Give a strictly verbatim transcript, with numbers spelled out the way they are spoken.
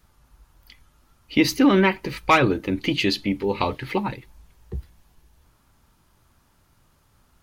He is still an active pilot and teaches people how to fly.